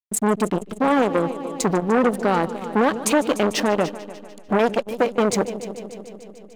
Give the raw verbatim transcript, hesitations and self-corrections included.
need to be pliable to the Word of God, not take it and try to make it fit into